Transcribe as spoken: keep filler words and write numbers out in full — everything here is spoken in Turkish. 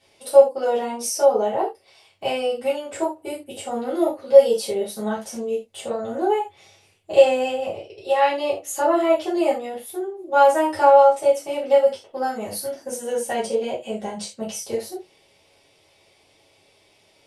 Ortaokul öğrencisi olarak, eee, günün çok büyük bir çoğunluğunu okulda geçiriyorsun, vaktin büyük bir çoğunluğunu ve, eee, yani, sabah erken uyanıyorsun, bazen kahvaltı etmeye bile vakit bulamıyorsun. Hızlı hızlı acele evden çıkmak istiyorsun.